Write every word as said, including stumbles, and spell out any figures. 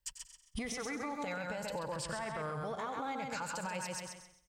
Your cerebral therapist or prescriber will outline a customized